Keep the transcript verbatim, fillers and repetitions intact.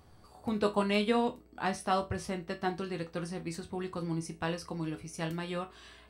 Junto con ello ha estado presente tanto el director de Servicios Públicos Municipales como el oficial mayor,